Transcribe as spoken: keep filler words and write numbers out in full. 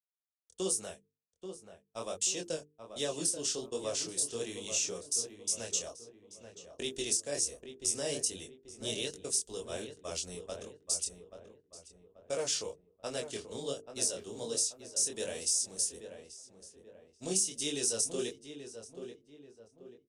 Кто знает, кто знает. А вообще-то, я выслушал бы вашу историю еще раз, сначала. При пересказе, знаете ли, нередко всплывают важные подробности. Хорошо. Она кивнула и задумалась, собираясь с мыслями. Мы сидели за столик.